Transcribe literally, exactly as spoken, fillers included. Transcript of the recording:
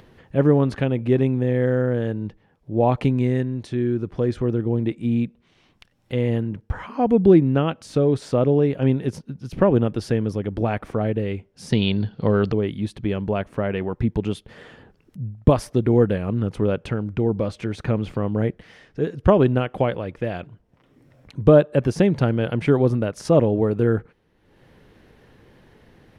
everyone's kind of getting there and walking into the place where they're going to eat, and probably not so subtly. I mean, it's it's probably not the same as like a Black Friday scene or the way it used to be on Black Friday where people just bust the door down. That's where that term doorbusters comes from, right? It's probably not quite like that. But at the same time, I'm sure it wasn't that subtle where they're